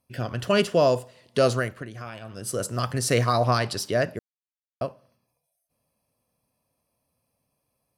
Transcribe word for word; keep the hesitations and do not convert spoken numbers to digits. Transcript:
come. And twenty twelve does rank pretty high on this list. I'm not going to say how high just yet.